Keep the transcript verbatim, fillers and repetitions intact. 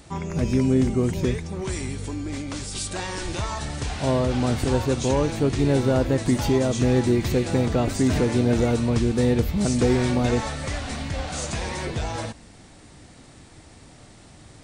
हाजी Moiz gold से। और माशाल्लाह से बहुत शौकीन हज़रात हैं, पीछे आप मेरे देख सकते हैं काफ़ी शौकीन हज़रात मौजूद हैं। इरफान भाई हमारे